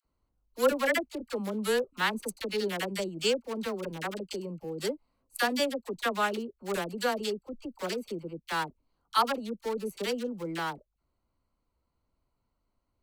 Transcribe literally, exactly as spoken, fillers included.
ஒரு வருடத்திற்கு முன்பு மான்செஸ்டரில் நடந்த இதே போன்ற ஒரு நடவடிக்கையின் போது சந்தேக குற்றவாளி ஒரு அதிகாரியை குத்தி கொலை செய்துவிட்டார். அவர் இப்போது சிறையில் உள்ளார்.